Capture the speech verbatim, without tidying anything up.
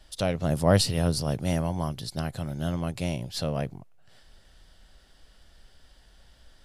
started playing varsity, I was like, man, my mom does not come to none of my games. So like